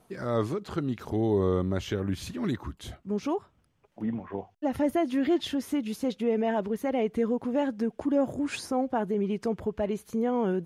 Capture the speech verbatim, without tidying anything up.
À votre micro, euh, ma chère Lucie, on l'écoute. Bonjour. Oui, bonjour. La façade du rez-de-chaussée du siège du M R à Bruxelles a été recouverte de couleur rouge sang par des militants pro-palestiniens euh,